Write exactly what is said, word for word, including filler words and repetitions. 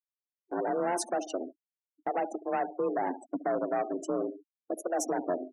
And then last question. I'd like to provide feedback to the player development team. What's the best method?